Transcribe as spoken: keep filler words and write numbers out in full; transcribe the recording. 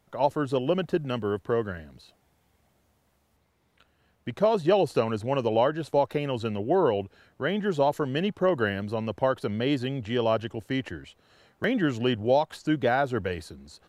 offers a limited number of programs. Because Yellowstone is one of the largest volcanoes in the world, rangers offer many programs on the park's amazing geological features. Rangers lead walks through geyser basins,